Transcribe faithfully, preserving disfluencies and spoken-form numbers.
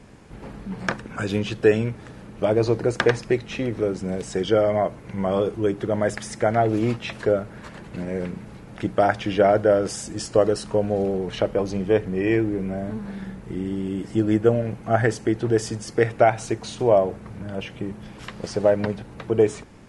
a gente tem várias outras perspectivas, né? Seja uma, uma leitura mais psicanalítica, né? Que parte já das histórias como Chapeuzinho Vermelho, né? Uhum. e, e lidam a respeito desse despertar sexual, né? Acho que você vai muito por esse